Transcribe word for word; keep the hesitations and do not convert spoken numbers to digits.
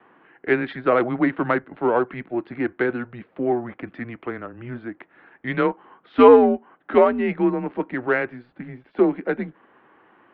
And then she's all like, we wait for my for our people to get better before we continue playing our music, you know? So Kanye goes on the fucking rant. He's, he's so I think